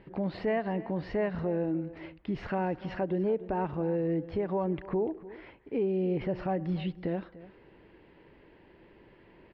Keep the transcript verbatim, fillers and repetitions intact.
concert, un concert euh, qui sera qui sera donné par euh, Tiero and Co et ça sera à dix-huit heures.